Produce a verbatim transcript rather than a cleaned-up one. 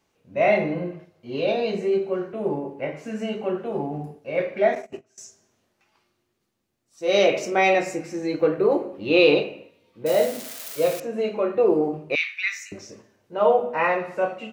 Then a is equal to x is equal to a plus six. Say x minus six is equal to a, then x is equal to a plus six. Now I am substituting